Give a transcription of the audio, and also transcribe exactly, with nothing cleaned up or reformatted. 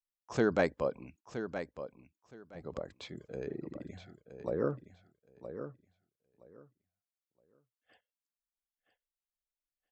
clear bike button, clear bike button, clear bike. Go back to a, back to a layer, layer, layer, layer.